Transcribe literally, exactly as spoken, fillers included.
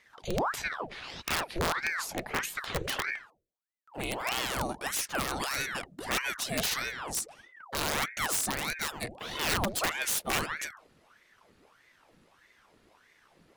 What is this country? Meanwhile, Australian politicians are deciding how to respond.